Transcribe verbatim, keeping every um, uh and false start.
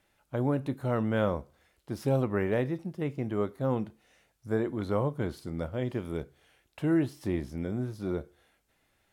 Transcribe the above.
I went to Carmel to celebrate. I didn't take into account that it was August and the height of the tourist season, and this is a